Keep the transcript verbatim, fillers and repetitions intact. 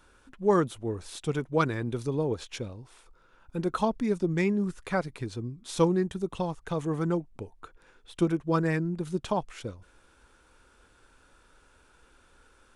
Wordsworth stood at one end of the lowest shelf, and a copy of the Maynooth Catechism, sewn into the cloth cover of a notebook, stood at one end of the top shelf.